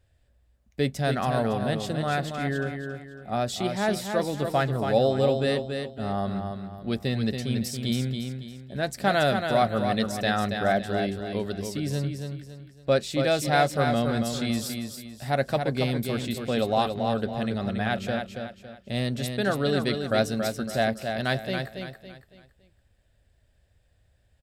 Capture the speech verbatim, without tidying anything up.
Big Ten Big honorable Ten mention, mention last year. year. Uh, she, uh, has she struggled has to find her role a little bit, bit um, um, within, within the team, the team scheme, scheme, and that's kind of brought her brought minutes down, down gradually, gradually over the over season. The season. But she but does she have does her have moments. She's, she's had a couple, had a couple games where she's played a lot, played a lot more depending on the matchup, matchup and just and been just a really been big, big presence for Tech. And I think, and I think